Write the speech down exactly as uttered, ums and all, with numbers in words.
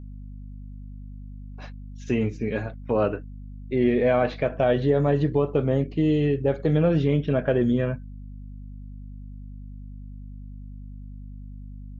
Sim, sim, é foda. E eu acho que a tarde é mais de boa também, que deve ter menos gente na academia, né?